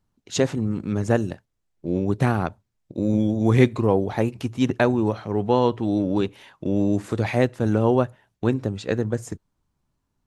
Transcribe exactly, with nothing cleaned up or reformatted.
شاف المذلة وتعب وهجرة وحاجات كتير قوي وحروبات و... و... وفتوحات، فاللي هو وانت مش قادر بس